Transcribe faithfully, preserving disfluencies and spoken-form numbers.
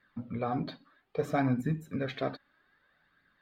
Land, das seinen Sitz in der Stadt